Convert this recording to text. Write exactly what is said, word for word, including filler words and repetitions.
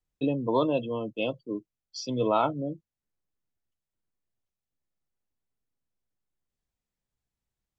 lembrou, né, de um evento similar, né?